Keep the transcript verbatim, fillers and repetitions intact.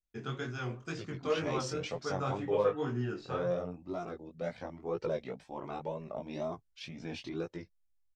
Então, quer dizer, um tipikus tescriptore helyszín sok specifico per szempontból. Goliath, cioè. Lara Gut Beckham volt a legjobb formában, ami a sízést illeti.